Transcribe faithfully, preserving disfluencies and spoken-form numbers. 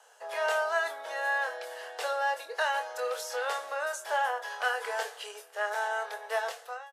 Segalanya telah diatur semesta agar kita mendapat